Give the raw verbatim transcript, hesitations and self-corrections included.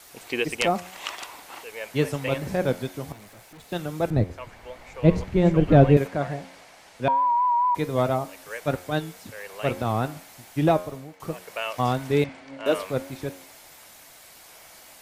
Let's do this again. ये संबंध है रजत चौहान का। क्वेश्चन नंबर नेक्स्ट नेक्स्ट के अंदर क्या दे रखा है? के द्वारा सरपंच, प्रधान, जिला प्रमुख मानदेय दस प्रतिशत